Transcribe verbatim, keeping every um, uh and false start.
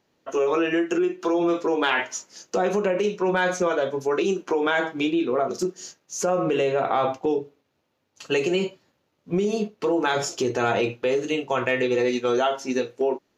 मतलब literally pro में pro max, तो आईफोन थर्टीन प्रो मैक्स के बाद iPhone fourteen pro max mini लोड़ा सब मिलेगा आपको, लेकिन मिनी प्रो मैक्स की तरह एक बेहतरीन कंटेंट भी मिलेगा जिसमें डार्क सीजन फोर